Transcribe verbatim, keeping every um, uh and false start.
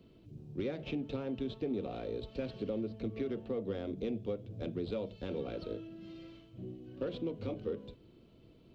Reaction time to stimuli is tested on this computer program input and result analyzer. Personal comfort